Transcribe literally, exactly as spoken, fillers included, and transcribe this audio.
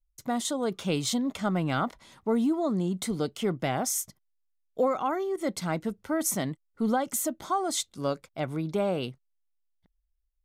special occasion coming up where you will need to look your best? Or are you the type of person who likes a polished look every day?